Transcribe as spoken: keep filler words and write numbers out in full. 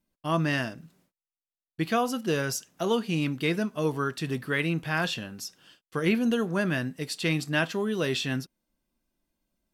Amen. Because of this, Elohim gave them over to degrading passions, for even their women exchanged natural relations